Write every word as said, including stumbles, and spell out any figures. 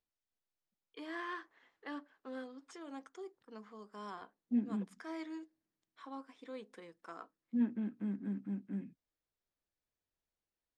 いやー、いや、まあ、もちろんなんかトイックの方が、まあ、うんうん。使える幅が広いというか、うんうんうんうんうんうん。